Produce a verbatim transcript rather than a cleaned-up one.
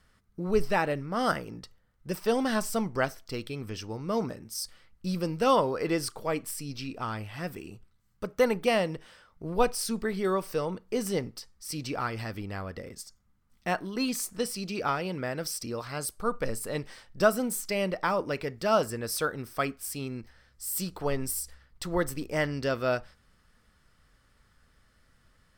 With that in mind, the film has some breathtaking visual moments, even though it is quite C G I heavy. But then again, what superhero film isn't C G I heavy nowadays? At least the C G I in Man of Steel has purpose and doesn't stand out like it does in a certain fight scene sequence towards the end of a